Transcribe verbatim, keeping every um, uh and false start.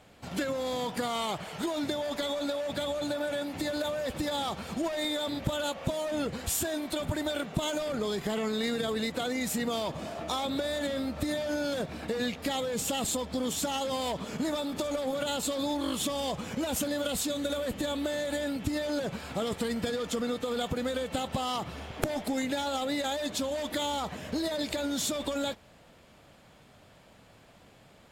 De Boca, gol de Boca, gol de Boca, gol de Merentiel la bestia. Weigan para Paul, centro primer palo, lo dejaron libre, habilitadísimo a Merentiel, el cabezazo cruzado, levantó los brazos D'Urso, la celebración de la bestia Merentiel a los treinta y ocho minutos de la primera etapa. Poco y nada había hecho Boca, le alcanzó con la